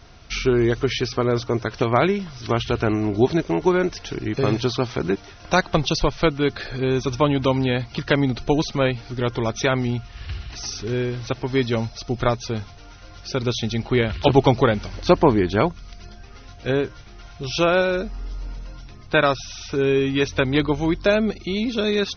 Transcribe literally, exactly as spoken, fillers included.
Czy jakoś się z Panem skontaktowali? Zwłaszcza ten główny konkurent, czyli Pan Czesław Fedyk? Tak, Pan Czesław Fedyk zadzwonił do mnie kilka minut po ósmej z gratulacjami, z zapowiedzią współpracy. Serdecznie dziękuję co, obu konkurentom. Co powiedział? Że teraz jestem jego wójtem i że jest